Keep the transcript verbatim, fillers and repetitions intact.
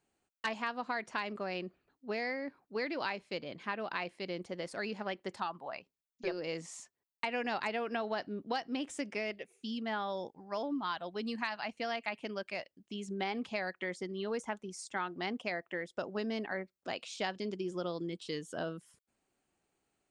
I have a hard time going, "Where where do I fit in? How do I fit into this?" Or you have, like, the tomboy Yep. who is I don't know I don't know what m what makes a good female role model when you have I feel like I can look at these men characters, and you always have these strong men characters, but women are, like, shoved into these little niches of